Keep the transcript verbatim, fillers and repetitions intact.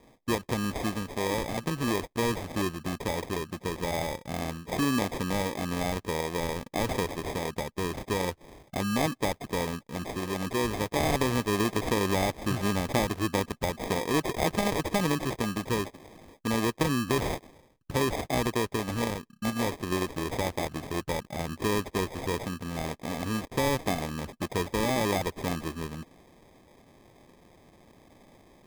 the upcoming season for it. I think we were supposed to see the details of it because uh, um, she mentioned it on the article that our sources said that there's still a month left to go into it, and George was like, oh, there's like a week or so left, because, you know, trying to keep up with that stuff. It's, I kind of, it's kind of interesting because, you know, within this post-article thing here, you guys can read it for yourself, obviously, but um, George goes to say something like, and he's clarifying this because there are a lot of changes moving